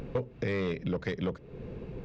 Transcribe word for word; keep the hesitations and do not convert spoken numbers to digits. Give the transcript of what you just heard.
Eh, lo que, lo que